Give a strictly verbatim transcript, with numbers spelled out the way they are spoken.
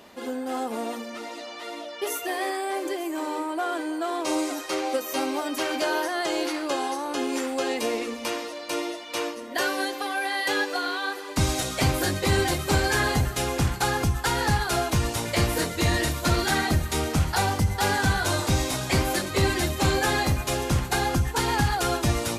The love, you're standing all alone, with someone to guide you on your way. Now and forever, it's a beautiful life. Oh oh, it's a beautiful life. Oh oh, it's a beautiful life. Oh oh,